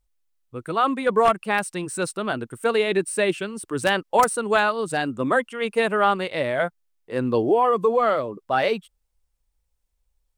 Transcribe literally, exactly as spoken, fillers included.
The Columbia Broadcasting System and its affiliated stations present Orson Welles and the Mercury Kid are on the air in The War of the World by H.